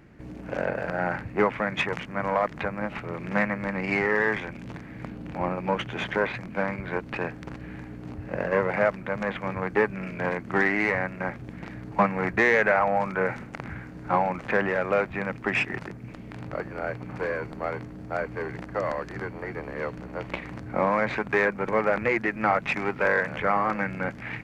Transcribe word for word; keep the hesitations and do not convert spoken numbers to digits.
Uh, your friendship's meant a lot to me for many, many years, and one of the most distressing things that uh, uh, ever happened to me is when we didn't uh, agree, and uh, when we did, I wanted to, I wanted to tell you I loved you and appreciated it. Sergeant Ison says, mighty nice of you to call. You didn't need any help in this. Oh, yes, I did, but what I needed not, you were there, and John, and uh,